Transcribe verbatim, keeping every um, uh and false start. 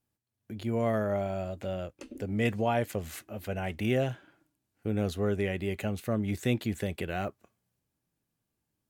You are uh, the the midwife of of an idea. Who knows where the idea comes from? You think you think it up.